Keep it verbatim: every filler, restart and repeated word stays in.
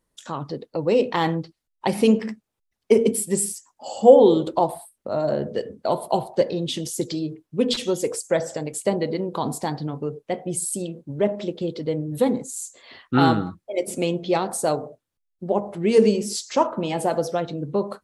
carted away. And I think it's this hold of, uh, the, of, of the ancient city, which was expressed and extended in Constantinople, that we see replicated in Venice, mm. um, in its main piazza. What really struck me as I was writing the book